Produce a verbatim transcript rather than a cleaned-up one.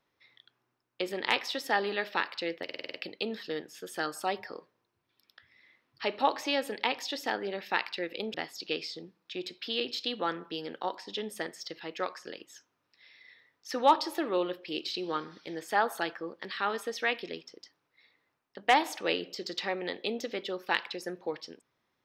is an extracellular factor that can influence the cell cycle. Hypoxia is an extracellular factor of investigation due to P H D one being an oxygen-sensitive hydroxylase. So what is the role of P H D one in the cell cycle and how is this regulated? The best way to determine an individual factor's importance